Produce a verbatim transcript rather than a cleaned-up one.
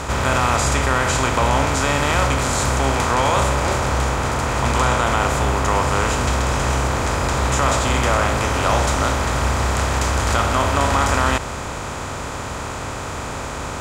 That uh, sticker actually belongs there now because it's four-wheel drive. I'm glad they made a four-wheel drive version. Trust you go out and get the ultimate. Not, not, not mucking around.